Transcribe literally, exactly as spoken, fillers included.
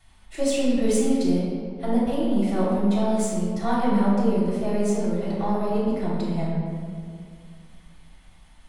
Tristram perceived it, and the pain he felt from jealousy taught him how dear the fair Isoude had already become to him.